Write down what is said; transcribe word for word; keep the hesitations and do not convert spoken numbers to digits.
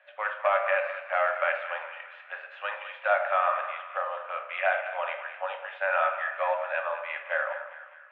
Sports Podcast is powered by Swing Juice. Visit swing juice dot com and use promo code B H I V E twenty for twenty percent off your golf and M L B apparel.